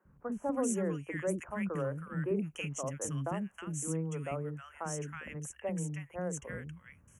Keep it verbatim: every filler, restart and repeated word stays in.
For several years, the great conqueror engaged himself in bouncing, doing rebellious tribes and extending territory.